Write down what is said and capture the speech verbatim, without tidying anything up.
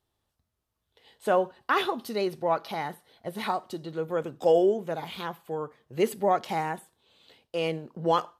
So I hope today's broadcast has helped to deliver the goal that I have for this broadcast and want